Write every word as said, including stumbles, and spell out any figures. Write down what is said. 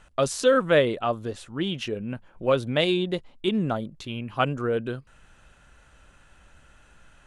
A survey of this region was made in nineteen hundred.